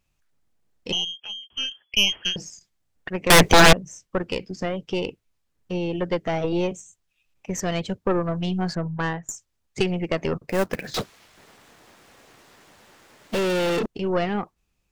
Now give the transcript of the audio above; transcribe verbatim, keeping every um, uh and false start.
eh, esas recreativas, porque tú sabes que eh, los detalles que son hechos por uno mismo son más significativos que otros. Eh, y bueno,